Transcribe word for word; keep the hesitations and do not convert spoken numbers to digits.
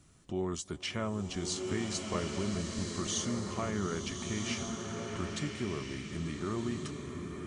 explores the challenges faced by women who pursue higher education, particularly in the early